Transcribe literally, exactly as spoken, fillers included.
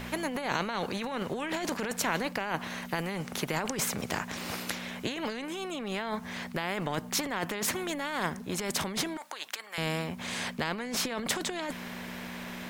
했는데 아마 이번 올해도 그렇지 않을까라는 기대하고 있습니다. 임은희님이요. 나의 멋진 아들 승민아, 이제 점심 먹고 있겠네. 남은 시험 초조해